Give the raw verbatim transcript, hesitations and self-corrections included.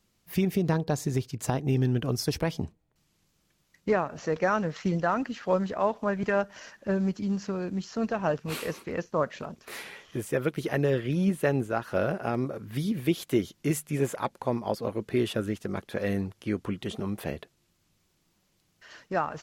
Vielen, vielen Dank, dass Sie sich die Zeit nehmen, mit uns zu sprechen. Ja, sehr gerne. Vielen Dank. Ich freue mich auch mal wieder, äh, mit Ihnen zu, mich zu unterhalten mit S B S Deutschland. Das ist ja wirklich eine Riesensache. Ähm, wie wichtig ist dieses Abkommen aus europäischer Sicht im aktuellen geopolitischen Umfeld? Ja, es